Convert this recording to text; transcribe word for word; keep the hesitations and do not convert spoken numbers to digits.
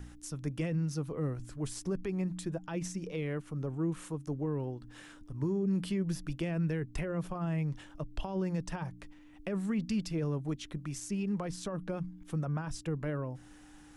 depths of the gens of Earth were slipping into the icy air from the roof of the world, the moon cubes began their terrifying, appalling attack, every detail of which could be seen by Sarka from the master barrel.